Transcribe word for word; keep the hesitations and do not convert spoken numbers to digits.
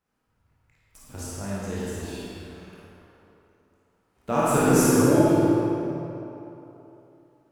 Vers dreiundsechzig. Da zerriss der Hof